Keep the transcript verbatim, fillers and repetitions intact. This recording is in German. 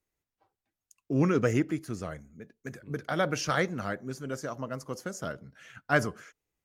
Ohne überheblich zu sein. Mit mit Mhm. mit aller Bescheidenheit müssen wir das ja auch mal ganz kurz festhalten. Also